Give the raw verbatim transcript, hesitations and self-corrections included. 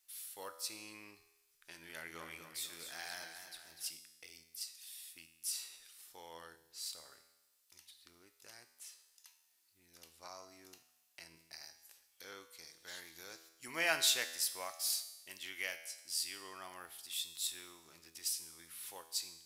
fourteen, and we are going to add twenty-eight feet for sorry need to delete that, use a value and add. Okay, very good. You may uncheck this box and you get zero number of addition two and the distance will be fourteen.